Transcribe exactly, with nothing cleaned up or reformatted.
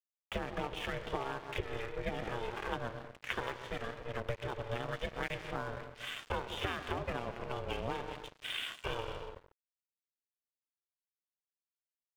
Don't trip on, we're gonna go other tracks, you know, you know, big couple there. We're getting ready for uh, Sean Hogan open on the left.